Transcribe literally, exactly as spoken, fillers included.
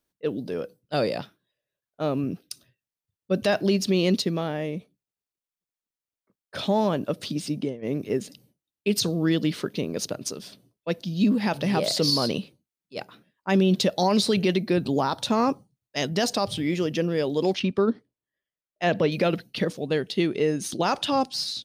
it will do it. Oh yeah. Um, but that leads me into my con of P C gaming is it's really freaking expensive. Like you have to have yes. some money. Yeah. I mean, to honestly get a good laptop, and desktops are usually generally a little cheaper, uh, but you got to be careful there too, is laptops